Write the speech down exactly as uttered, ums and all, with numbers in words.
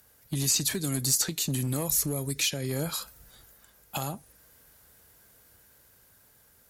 Il est situé dans le district du North Warwickshire, à